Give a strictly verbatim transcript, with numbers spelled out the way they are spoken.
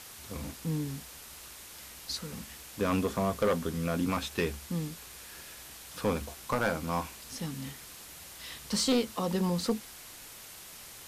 うん、うん、そうよね。でアンドサマークラブになりまして、うん、そうね、こっからやな。そうやね。私あでもそ